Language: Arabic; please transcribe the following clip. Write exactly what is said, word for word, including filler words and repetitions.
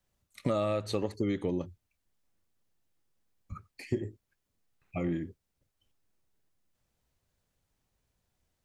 آه اتشرفت بيك والله. حبيبي.